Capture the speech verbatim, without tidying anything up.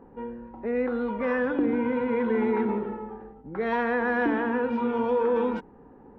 الجميل الجازوس